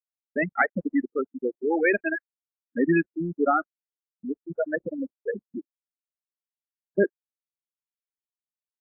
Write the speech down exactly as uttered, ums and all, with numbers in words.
think I tend to be the person who goes, "Oh, wait a minute, maybe this means that I'm, this means I'm making a mistake." But